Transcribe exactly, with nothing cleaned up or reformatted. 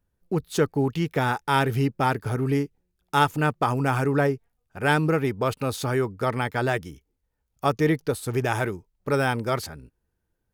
उच्चकोटीका RV पार्कहरूले आफ्ना पाहुनाहरूलाई राम्ररी बस्न सहयोग गर्नाका लागि अतिरिक्त सुविधाहरू प्रदान गर्छन्।